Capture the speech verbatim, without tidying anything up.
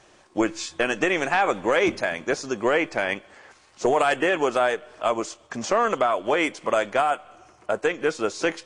which, and it didn't even have a gray tank. This is the gray tank. So what I did was I, I was concerned about weights, but I got, I think this is a six